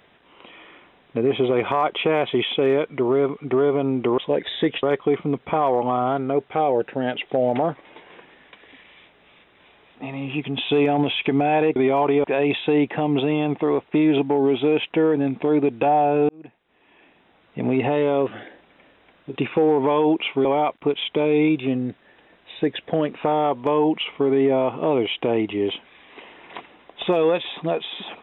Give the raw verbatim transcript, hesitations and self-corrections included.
Now this is a hot chassis set driven, driven like six directly from the power line, no power transformer. And as you can see on the schematic, the audio A C comes in through a fusible resistor and then through the diode. And we have fifty-four volts for the output stage and six point five volts for the uh, other stages. So let's let's